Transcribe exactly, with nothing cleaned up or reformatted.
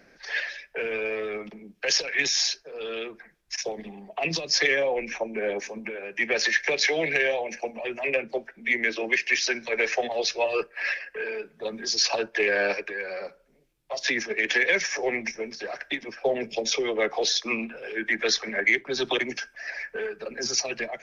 äh, besser ist äh, vom Ansatz her und von der, von der Diversifikation her und von allen anderen Punkten, die mir so wichtig sind bei der Fondsauswahl, äh, dann ist es halt der, der passive E T F, und wenn der aktive Fonds trotz höherer Kosten äh, die besseren Ergebnisse bringt, äh, dann ist es halt der